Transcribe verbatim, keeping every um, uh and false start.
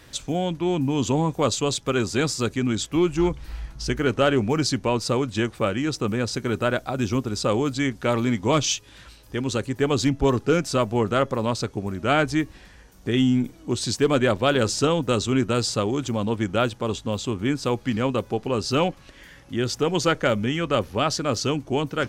Fundo nos honra com as suas presenças aqui no estúdio. Secretário Municipal de Saúde, Diego Farias, também a secretária adjunta de Saúde, Caroline Gosch. Temos aqui temas importantes a abordar para a nossa comunidade. Tem o sistema de avaliação das unidades de saúde, uma novidade para os nossos ouvintes, a opinião da população. E estamos a caminho da vacinação contra a